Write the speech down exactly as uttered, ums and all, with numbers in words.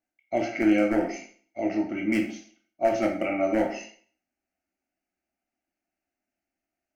els creadors, els oprimits, els emprenedors.